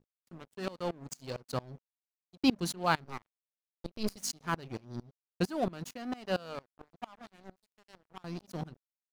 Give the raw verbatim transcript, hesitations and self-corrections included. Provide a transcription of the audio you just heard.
怎么最后都无疾而终？一定不是外貌，一定是其他的原因。可是我们圈内的文化或者是圈内文化的一种很